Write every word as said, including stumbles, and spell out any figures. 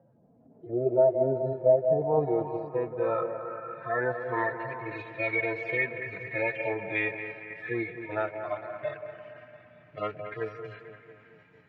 You would not use this back table, you would just take the harness from our kit and just plug it in straight because the connection would be free and not occupied. But because